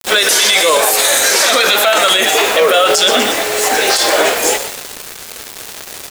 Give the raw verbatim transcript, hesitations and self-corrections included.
Played mini golf with the family in Belgium.